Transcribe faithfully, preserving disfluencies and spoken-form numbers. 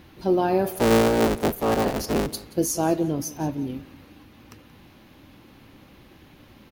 Palaiologos Bofana is named Poseidonos Avenue.